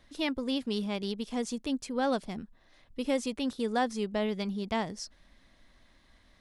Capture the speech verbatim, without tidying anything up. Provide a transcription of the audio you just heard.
You can't believe me, Hetty, because you think too well of him. Because you think he loves you better than he does.